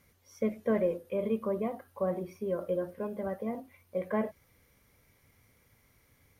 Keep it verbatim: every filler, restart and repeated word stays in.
Sektore herrikoiak koalizio edo fronte batean elkartzen dira.